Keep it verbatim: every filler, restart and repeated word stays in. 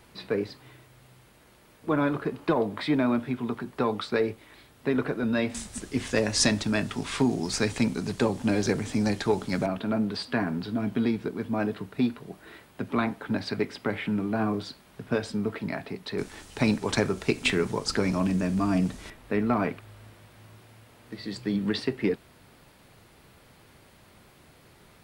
face. When I look at dogs, you know, when people look at dogs, they they look at them, they, if they're sentimental fools, they think that the dog knows everything they're talking about and understands. And I believe that with My Little People, the blankness of expression allows the person looking at it to paint whatever picture of what's going on in their mind they like. This is the recipient.